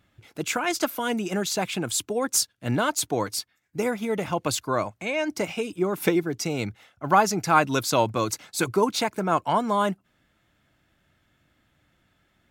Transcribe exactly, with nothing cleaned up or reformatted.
that tries to find the intersection of sports and not sports. They're here to help us grow and to hate your favorite team. A rising tide lifts all boats, so go check them out online.